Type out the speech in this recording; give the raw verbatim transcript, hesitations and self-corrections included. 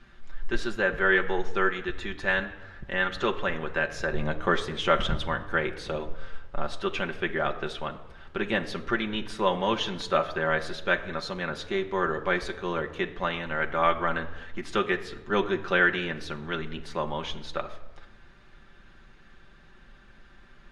This is that variable thirty to two ten, and I'm still playing with that setting. Of course, the instructions weren't great, so uh, still trying to figure out this one. But again, some pretty neat slow motion stuff there. I suspect, you know, somebody on a skateboard or a bicycle or a kid playing or a dog running, you'd still get some real good clarity and some really neat slow motion stuff.